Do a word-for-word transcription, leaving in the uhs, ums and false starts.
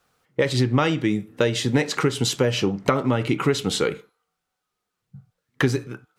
He actually said maybe they should, next Christmas special, don't make it Christmassy. Because